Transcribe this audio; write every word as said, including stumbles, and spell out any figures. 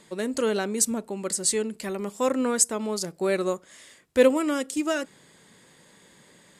dentro de la misma conversación que a lo mejor no estamos de acuerdo, pero bueno, aquí va